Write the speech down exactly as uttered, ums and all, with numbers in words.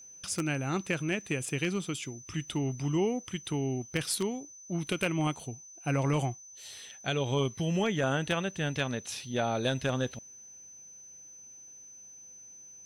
personnel à Internet et à ses réseaux sociaux? Plutôt boulot, plutôt perso ou totalement accro? Alors Laurent. Alors euh, pour moi, il y a Internet et Internet. Il y a l'Internet